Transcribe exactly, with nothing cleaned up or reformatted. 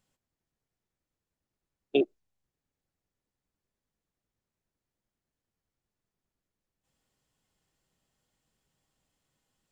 Et-